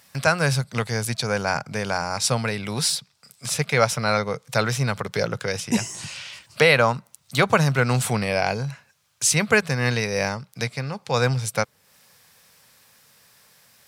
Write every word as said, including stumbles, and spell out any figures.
Comentando eso, lo que has dicho de la, de la sombra y luz, sé que va a sonar algo tal vez inapropiado lo que voy a decir, pero yo, por ejemplo, en un funeral siempre he tenido la idea de que no podemos estar